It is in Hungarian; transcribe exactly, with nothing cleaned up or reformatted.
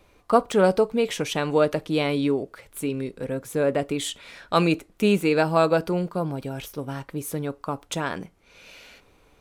Kapcsolatok még sosem voltak ilyen jók című örökzöldet is, amit tíz éve hallgatunk a magyar-szlovák viszonyok kapcsán.